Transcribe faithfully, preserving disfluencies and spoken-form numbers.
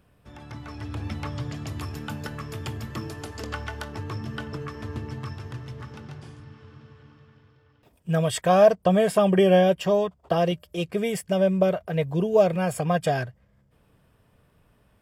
નમસ્કાર, તમે સાંભળી રહ્યા છો તારીખ એકવીસ નવેમ્બર અને ગુરુવારના સમાચાર.